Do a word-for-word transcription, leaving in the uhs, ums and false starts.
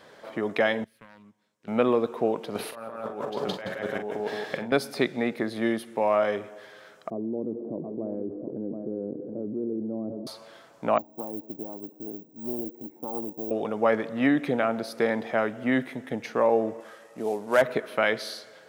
your game from the middle of the court to the front of the court to the back of the court. And this technique is used by a lot of top players, and it's a, a really nice, nice way to be able to really control the ball in a way that you can understand how you can control your racket face